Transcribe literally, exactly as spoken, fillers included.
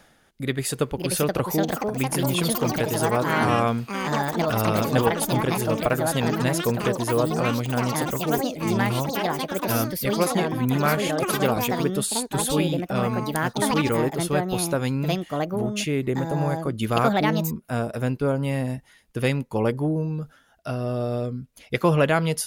Kdybych se to pokusil to trochu víc v něčem zkonkretizovat, a, a, a, nebo zkonkretizovat, paradoxně ne zkonkretizovat, ale možná něco trochu jiného. Jak vlastně vnímáš to, co děláš, jakoby to, tu svoji, um, tu svoji roli, to svoje postavení vůči, dejme tomu, jako divákům, eventuálně tvým kolegům, Uh, jako hledám něco,